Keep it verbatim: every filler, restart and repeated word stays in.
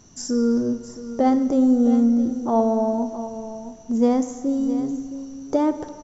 spending or Jesse Depp